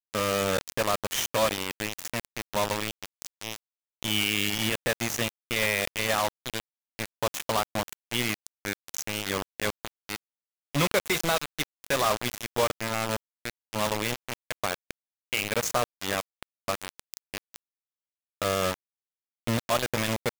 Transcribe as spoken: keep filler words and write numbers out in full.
uh, sei lá, da história e da essência do Halloween, e, e até dizem que é, é algo que podes falar com os espíritos, assim, eu, eu nunca fiz nada tipo, sei lá, o Ouija board no Halloween, mas é engraçado, já uh, olha, também nunca